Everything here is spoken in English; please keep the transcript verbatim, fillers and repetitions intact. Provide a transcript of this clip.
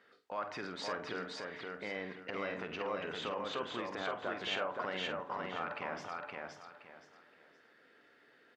Autism Center, Center in Atlanta, in Georgia. Atlanta, so I'm so pleased to have Doctor Shel Klain on podcast. podcast.